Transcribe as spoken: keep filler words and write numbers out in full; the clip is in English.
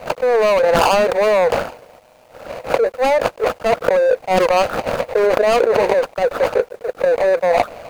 You're alone in a hard world. He glanced respectfully at Rock, who was now eating his breakfast at the table.